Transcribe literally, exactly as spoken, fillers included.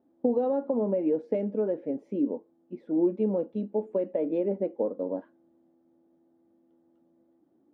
Jugaba como mediocentro defensivo y su último equipo fue Talleres de Córdoba.